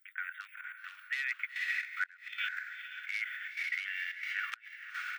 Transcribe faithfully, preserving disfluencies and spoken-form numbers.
Cabeza Fernando, debe que para mí es, es el héroe.